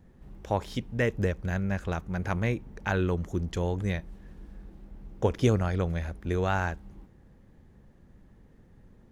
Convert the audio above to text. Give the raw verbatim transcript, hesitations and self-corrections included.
พอคิดได้แบบนั้นนะครับมันทำให้อารมณ์คุณโจ๊กเนี่ยกดเกลี้ยวน้อยลงไหมครับหรือว่า